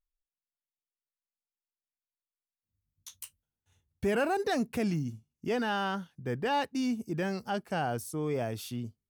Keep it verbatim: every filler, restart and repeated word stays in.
Ferarren dankali yana da daɗi idan aka soya shi.